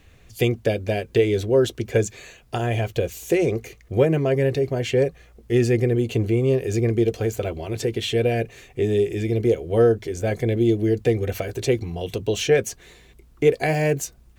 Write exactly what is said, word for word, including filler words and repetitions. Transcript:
think that that day is worse because I have to think, when am I going to take my shit? Is it going to be convenient? Is it going to be at a place that I want to take a shit at? Is it, is it going to be at work? Is that going to be a weird thing? What if I have to take multiple shits? It adds